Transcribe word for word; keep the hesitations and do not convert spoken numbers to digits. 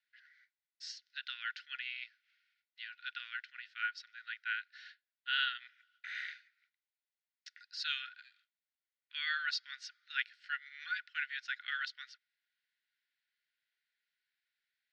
a dollar twenty, you know, a dollar twenty-five, something like that. Um, so our responsibility, like from my point of view, it's like our responsibility.